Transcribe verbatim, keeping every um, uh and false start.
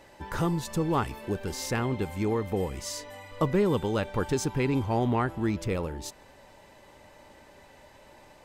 comes to life with the sound of your voice. Available at participating Hallmark retailers.